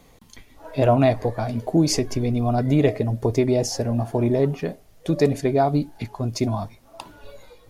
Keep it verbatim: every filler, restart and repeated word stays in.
Era un'epoca in cui se ti venivano a dire che non potevi essere una fuorilegge, tu te ne fregavi e continuavi.